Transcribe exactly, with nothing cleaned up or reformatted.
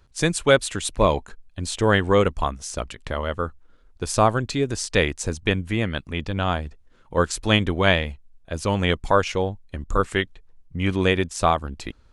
Since Webster spoke and Story wrote upon the subject, however, the sovereignty of the states has been vehemently denied, or explained away as only a partial, imperfect, mutilated sovereignty.